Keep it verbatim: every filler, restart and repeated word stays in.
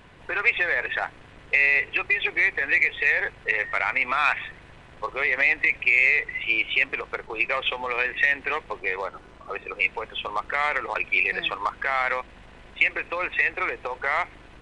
pero viceversa. Eh, yo pienso que tendría que ser, eh, para mí, más, porque obviamente que si siempre los perjudicados somos los del centro, porque bueno, a veces los impuestos son más caros, los alquileres sí. son más caros, siempre todo el centro le toca